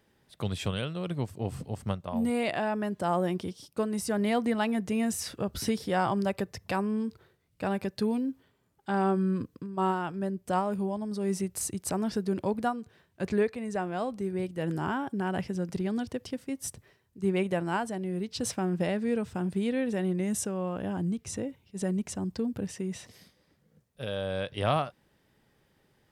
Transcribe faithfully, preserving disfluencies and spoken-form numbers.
Is het conditioneel nodig of, of, of mentaal? Nee, uh, mentaal denk ik. Conditioneel, die lange dingen op zich, ja, omdat ik het kan, kan ik het doen. Um, maar mentaal gewoon om zoiets iets, iets anders te doen. Ook dan, het leuke is dan wel, die week daarna, nadat je zo driehonderd hebt gefietst, die week daarna zijn je ritjes van vijf uur of van vier uur, zijn ineens zo, ja, niks, hè. Je bent niks aan het doen, precies. Uh, ja,